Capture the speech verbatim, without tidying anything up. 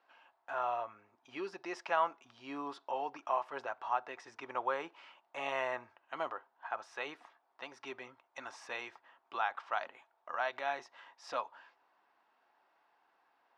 Um, use the discount, use all the offers that Poddex is giving away, and remember, have a safe Thanksgiving and a safe Black Friday. All right, guys? So